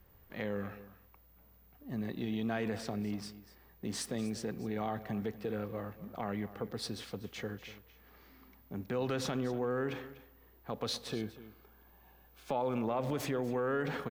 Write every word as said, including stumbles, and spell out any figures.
error, and that you unite us on these these things that we are convicted of are, are your purposes for the church. And build us on your word. Help us to fall in love with your word.